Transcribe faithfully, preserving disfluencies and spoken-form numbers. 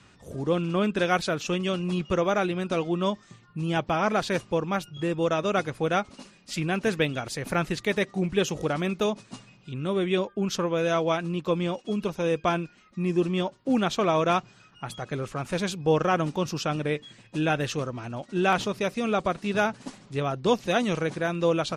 Juró no entregarse al sueño ni probar alimento alguno, ni apagar la sed por más devoradora que fuera, sin antes vengarse. Francisquete cumplió su juramento y no bebió un sorbo de agua, ni comió un trozo de pan, ni durmió una sola hora, hasta que los franceses borraron con su sangre la de su hermano. La asociación La Partida lleva doce años recreando las